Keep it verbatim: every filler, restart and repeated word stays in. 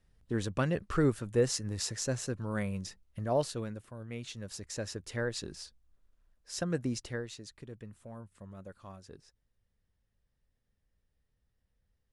There is abundant proof of this in the successive moraines and also in the formation of successive terraces. Some of these terraces could have been formed from other causes.